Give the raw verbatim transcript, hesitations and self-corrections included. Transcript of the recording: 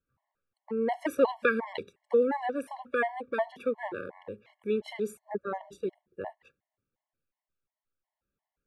Nefes alıp vermek. Doğru nefes alıp vermek bence çok önemli. Gün içerisinde de aynı şekilde.